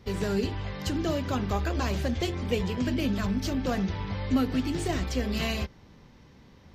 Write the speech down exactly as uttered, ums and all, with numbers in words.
Thế giới, chúng tôi còn có các bài phân tích về những vấn đề nóng trong tuần. Mời quý thính giả chờ nghe.